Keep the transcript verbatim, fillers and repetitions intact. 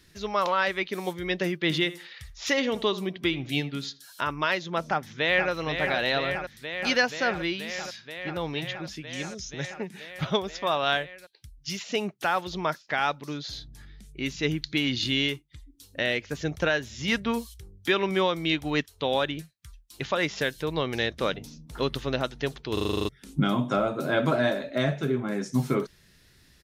uma live aqui no Movimento R P G. Sejam todos muito bem-vindos a mais uma Taverna da Tagarela. E dessa vez, finalmente conseguimos, né? Vamos falar de Centavos Macabros, esse R P G é, que está sendo trazido pelo meu amigo Ettore. Eu falei certo teu nome, né, Ettore? Ou eu tô falando errado o tempo todo? Não, tá. É, é Ettore, mas não foi eu.